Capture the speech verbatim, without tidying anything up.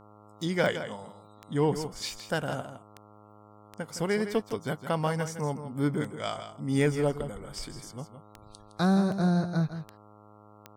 以外の要素を知ったら、なんかそれでちょっと若干マイナスの部分が見えづらくなるらしいですよ。ああ、ああ、